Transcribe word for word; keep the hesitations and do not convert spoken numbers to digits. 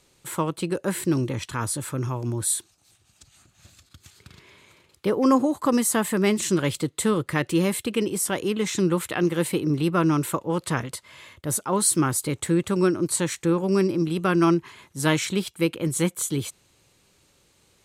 sofortige Öffnung der Straße von Hormuz. Der UNO-Hochkommissar für Menschenrechte Türk hat die heftigen israelischen Luftangriffe im Libanon verurteilt. Das Ausmaß der Tötungen und Zerstörungen im Libanon sei schlichtweg entsetzlich.